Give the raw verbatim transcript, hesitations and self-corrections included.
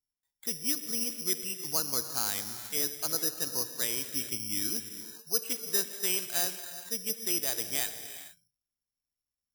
Could you please repeat one more time is another simple phrase you can use, which is the same as could you say that again?